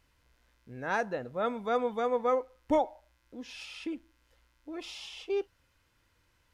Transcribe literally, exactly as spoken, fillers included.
Nada. Vamos, vamos, vamos, vamos. Pum! Oxi. Oxi.